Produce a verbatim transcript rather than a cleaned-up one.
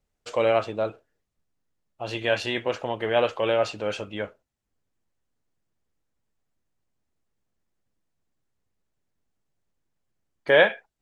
los colegas y tal. Así que así, pues como que vea a los colegas y todo eso, tío. ¿Qué?